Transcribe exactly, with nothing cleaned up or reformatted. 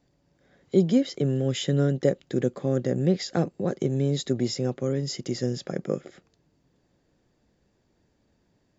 IT gives emotional depth to the core that makes up what IT means to be Singaporean citizens by birth